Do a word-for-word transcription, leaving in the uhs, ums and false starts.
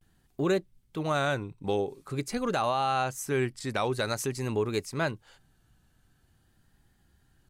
오랫동안 뭐 그게 책으로 나왔을지 나오지 않았을지는 모르겠지만